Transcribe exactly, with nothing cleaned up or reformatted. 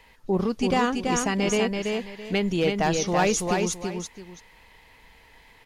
Urrutira izan ere, mendi eta zuhaizti guzti